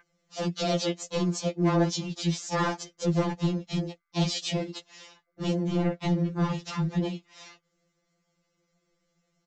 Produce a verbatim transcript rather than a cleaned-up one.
The gadgets and technology to start developing an attitude when they're in the right company.